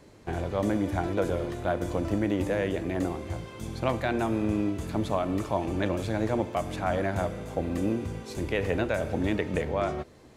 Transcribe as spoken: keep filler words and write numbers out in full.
แล้วก็ไม่มีทางที่เราจะกลายเป็นคนที่ไม่ดีได้อย่างแน่นอนครับสำหรับการนำคำสอนของในหลวงรัชกาลที่เข้ามาปรับใช้นะครับผมสังเกตเห็นตั้งแต่ผมยังเด็กๆว่า